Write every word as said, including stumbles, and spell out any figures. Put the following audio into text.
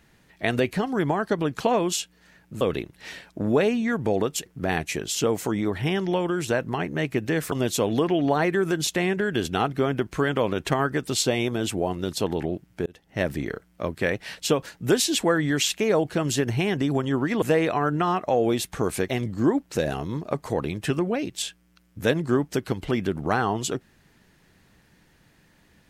And they come remarkably close. Loading. Weigh your bullets matches. So for your hand loaders, that might make a difference. That's a little lighter than standard is not going to print on a target the same as one that's a little bit heavier. Okay? So this is where your scale comes in handy when you realize they are not always perfect, and group them according to the weights. Then group the completed rounds.